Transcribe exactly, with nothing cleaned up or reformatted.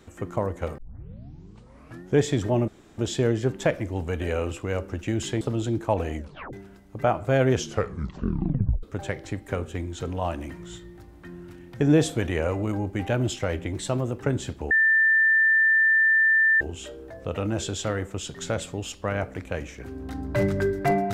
for Coracoat. This is one of a series of technical videos we are producing with customers and colleagues about various technical protective coatings and linings. In this video we will be demonstrating some of the principles that are necessary for successful spray application.